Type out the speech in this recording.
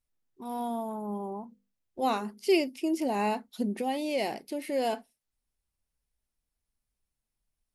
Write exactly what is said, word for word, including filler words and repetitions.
哦，哇，这个听起来很专业，就是